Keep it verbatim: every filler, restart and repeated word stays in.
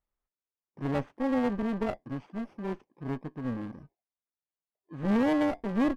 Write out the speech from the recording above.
Приласкавая друга расчесывает крокотом мира. Знала,